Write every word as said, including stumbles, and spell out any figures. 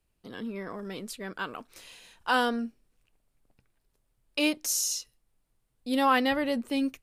on here or my Instagram. I don't know. Um, it, you know, I never did think